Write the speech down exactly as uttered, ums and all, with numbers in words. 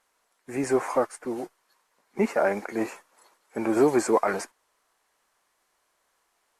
Wieso fragst du mich eigentlich, wenn du sowieso alles